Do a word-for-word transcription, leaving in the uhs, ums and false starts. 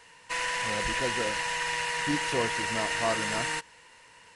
uh, because the heat source is not hot enough.